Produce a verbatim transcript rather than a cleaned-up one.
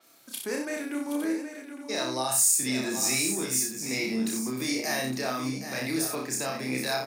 Finn made a new movie? Yeah, Lost City of the Z was made into a movie, and um, my newest book is now being adapted.